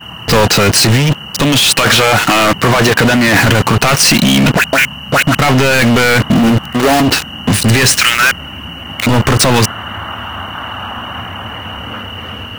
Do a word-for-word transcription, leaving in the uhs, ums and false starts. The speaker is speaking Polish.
to C V. Tomasz także prowadzi Akademię Rekrutacji i tak naprawdę jakby wgląd w dwie strony, bo pracował